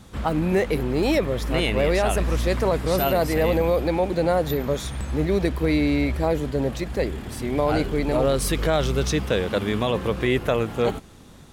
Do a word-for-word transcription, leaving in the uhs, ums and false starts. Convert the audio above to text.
A ne, nije baš tako. Nije, nije, Evo ja šalim. sam prošetala kroz grad i ne, ne, ne mogu da nađem baš ni ljude koji kažu da ne čitaju. Mislim, ima oni koji ne mogu... Svi kažu da čitaju, kad bi malo propitali to...